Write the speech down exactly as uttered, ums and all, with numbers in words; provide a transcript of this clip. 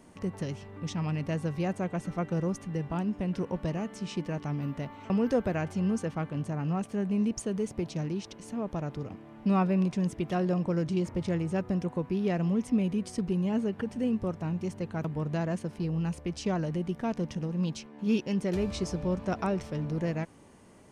De țări își amanetează viața ca să facă rost de bani pentru operații și tratamente. Multe operații nu se fac în țara noastră din lipsă de specialiști sau aparatură. Nu avem niciun spital de oncologie specializat pentru copii, iar mulți medici subliniază cât de important este ca abordarea să fie una specială, dedicată celor mici. Ei înțeleg și suportă altfel durerea.